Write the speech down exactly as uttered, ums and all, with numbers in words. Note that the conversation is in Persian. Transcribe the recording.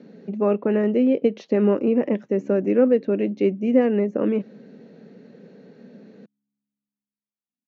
امیدوارکننده اجتماعی و اقتصادی را به طور جدی در نظام